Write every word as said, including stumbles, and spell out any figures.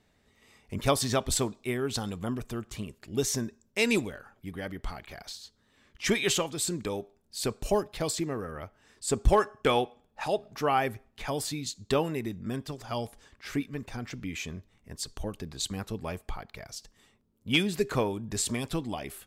And Kelsey's episode airs on November thirteenth. Listen anywhere you grab your podcasts. Treat yourself to some dope. Support Kelsey Moreira. Support dope. Help drive Kelsey's donated mental health treatment contribution and support the Dismantled Life podcast. Use the code Dismantled Life